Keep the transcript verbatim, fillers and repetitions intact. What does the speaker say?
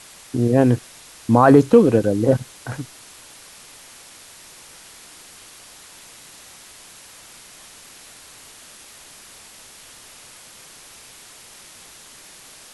Yani maliyetli olur herhalde ya.